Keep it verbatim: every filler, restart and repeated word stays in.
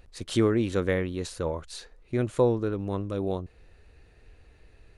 securities of various sorts. He unfolded them one by one.